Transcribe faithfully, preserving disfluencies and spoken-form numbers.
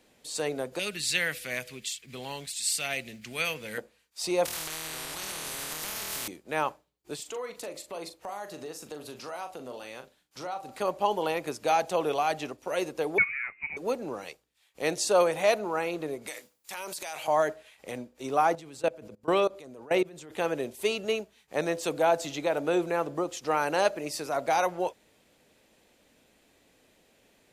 saying, now go to Zarephath, which belongs to Sidon, and dwell there. See if you. Now, the story takes place prior to this, that there was a drought in the land. Drought had come upon the land because God told Elijah to pray that there would, it wouldn't rain. And so it hadn't rained, and it got, times got hard, and Elijah was up at the brook, and the ravens were coming and feeding him. And then so God says, you got to move now, the brook's drying up. And he says, I've got to...